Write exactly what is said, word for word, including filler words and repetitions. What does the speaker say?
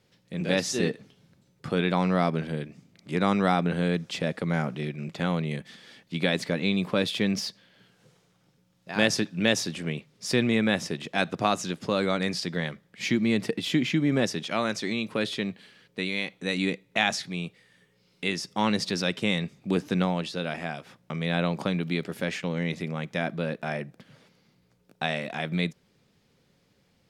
Invest, Invest it. it. Put it on Robinhood. Get on Robinhood. Check them out, dude. I'm telling you. If you guys got any questions, yeah. message message me. Send me a message at The Positive Plug on Instagram. Shoot me a t- shoot shoot me a message. I'll answer any question that you that you ask me as honest as I can with the knowledge that I have. I mean, I don't claim to be a professional or anything like that, but I I I've made